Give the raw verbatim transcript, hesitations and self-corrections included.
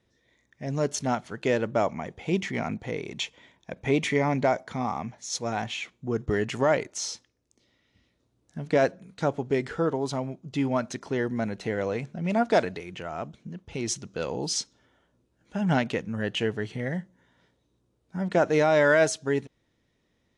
And let's not forget about my Patreon page at patreon.com slash woodbridgewrites. I've got a couple big hurdles I do want to clear monetarily. I mean, I've got a day job. It pays the bills. But I'm not getting rich over here. I've got the I R S breathing